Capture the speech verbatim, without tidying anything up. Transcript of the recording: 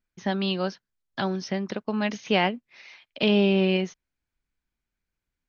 mis amigos a un centro comercial. eh,